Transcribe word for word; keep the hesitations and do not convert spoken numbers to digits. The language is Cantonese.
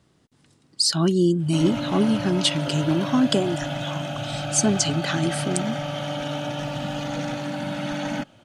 所以你可以向長期用開嘅銀行申請貸款